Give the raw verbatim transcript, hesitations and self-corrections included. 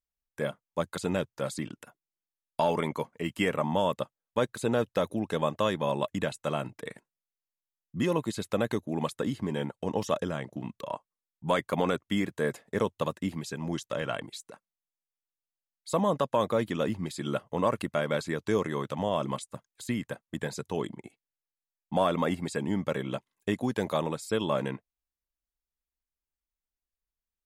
lähteä, vaikka se näyttää siltä. Aurinko ei kierrä maata, vaikka se näyttää kulkevan taivaalla idästä länteen. Biologisesta näkökulmasta ihminen on osa eläinkuntaa, vaikka monet piirteet erottavat ihmisen muista eläimistä. Samaan tapaan kaikilla ihmisillä on arkipäiväisiä teorioita maailmasta ja siitä, miten se toimii. Maailma ihmisen ympärillä ei kuitenkaan ole sellainen,